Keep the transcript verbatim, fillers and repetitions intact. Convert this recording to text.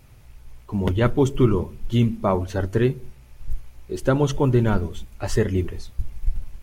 Como ya postuló Jean-Paul Sartre, estamos condenados a ser libres.